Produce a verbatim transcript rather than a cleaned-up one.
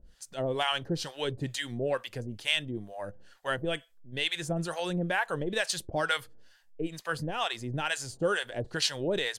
are allowing Christian Wood to do more because he can do more, where I feel like maybe the Suns are holding him back, or maybe that's just part of Ayton's personalities. He's not as assertive as Christian Wood is,